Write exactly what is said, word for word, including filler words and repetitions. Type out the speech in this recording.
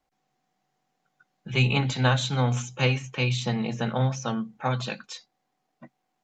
The International Space Station is an awesome project.